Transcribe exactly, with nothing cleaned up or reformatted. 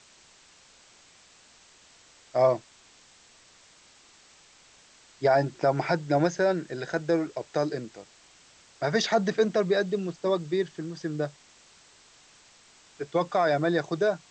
اه، يعني انت لو ما حد، لو مثلا اللي خد دوري الابطال انتر، ما فيش حد في انتر بيقدم مستوى كبير في الموسم ده، تتوقع يامال ياخدها؟